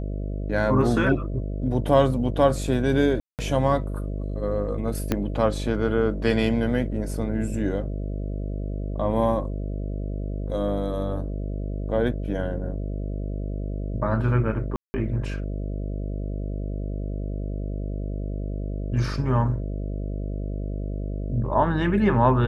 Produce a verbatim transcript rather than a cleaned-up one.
Yani bu, Orası öyle. bu bu tarz bu tarz şeyleri yaşamak, e, nasıl diyeyim, bu tarz şeyleri deneyimlemek insanı üzüyor. Ama e, garip yani. Bence de garip, ilginç. Düşünüyorum. Ama ne bileyim abi.